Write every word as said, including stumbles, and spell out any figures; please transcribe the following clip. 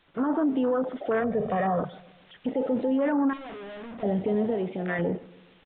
más antiguos fueron reparados y se construyeron una variedad de instalaciones adicionales.